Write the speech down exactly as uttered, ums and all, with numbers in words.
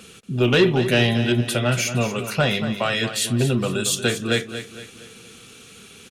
The label gained international acclaim by its minimalist eclecticism.